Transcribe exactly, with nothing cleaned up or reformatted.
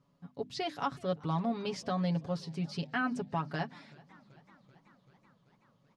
Op zich achter het plan om misstanden in de prostitutie aan te pakken.